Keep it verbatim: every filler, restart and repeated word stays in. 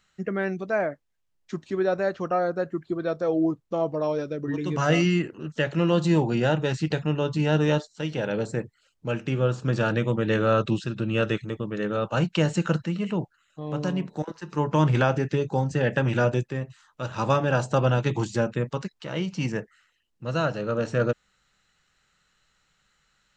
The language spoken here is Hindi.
मैन पता है, चुटकी बजाता है, छोटा हो जाता है, चुटकी बजाता है, वो इतना बड़ा हो जाता है, वो तो बिल्डिंग इतना। भाई टेक्नोलॉजी हो गई यार, वैसी टेक्नोलॉजी यार। यार सही कह रहा है वैसे। मल्टीवर्स में जाने को मिलेगा, दूसरी दुनिया देखने को मिलेगा। भाई कैसे करते हैं ये लोग? पता नहीं हाँ कौन से प्रोटॉन हिला देते हैं, कौन से एटम हिला देते हैं, और हवा में रास्ता बना के घुस जाते हैं। पता क्या ही चीज है। मजा आ जाएगा वैसे अगर